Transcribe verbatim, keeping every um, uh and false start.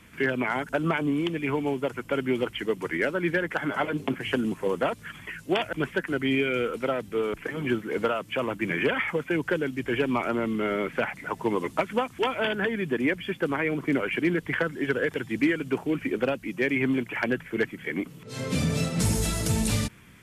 فيها مع المعنيين اللي هم وزارة التربية ووزارة الشباب والرياضة. لذلك احنا اعلنا عن فشل المفاوضات وتمسكنا بإضراب، سينجز الإضراب إن شاء الله بنجاح، وسيكلل بتجمع أمام ساحة الحكومة بالقصبة، والهيئة الإدارية باش تجتمع يوم اثنين وعشرين لاتخاذ الإجراءات الترتيبية للدخول في إضراب إداري هم الامتحانات الثلاثي الثاني.